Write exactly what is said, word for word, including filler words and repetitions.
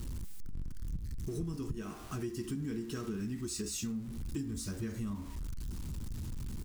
Romain Doria avait été tenu à l'écart de la négociation et ne savait rien.